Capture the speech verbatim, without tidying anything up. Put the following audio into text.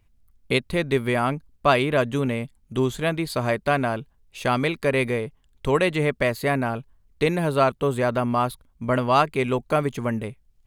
ਇੱਥੇ ਦਿੱਵਯਾਂਗ ਭਾਈ ਰਾਜੂ ਨੇ ਦੂਸਰਿਆਂ ਦੀ ਸਹਾਇਤਾ ਨਾਲ ਸ਼ਾਮਿਲ ਕਰੇ ਗਏ ਥੋੜ੍ਹੇ ਜਿਹੇ ਪੈਸਿਆਂ ਨਾਲ ਤਿੰਨ ਹਜ਼ਾਰ ਤੋਂ ਜ਼ਿਆਦਾ ਮਾਸਕ ਬਣਵਾ ਕੇ ਲੋਕਾਂ ਵਿੱਚ ਵੰਡੇ।